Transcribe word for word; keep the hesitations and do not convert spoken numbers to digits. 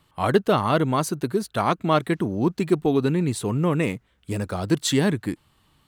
அடுத்த ஆறு மாசத்துக்கு ஸ்டாக் மார்கெட் ஊத்திக்கப் போகுதுன்னு நீ சொன்னோனே எனக்கு அதிர்ச்சியா இருக்கு.